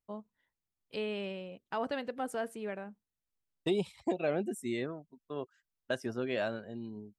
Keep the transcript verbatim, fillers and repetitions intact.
Eh, a vos también te pasó así, ¿verdad? Sí, realmente sí, es un poco gracioso que an- en